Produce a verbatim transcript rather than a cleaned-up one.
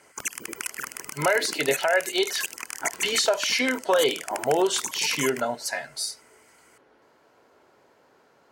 Mirsky declared it "a piece of sheer play, almost sheer nonsense".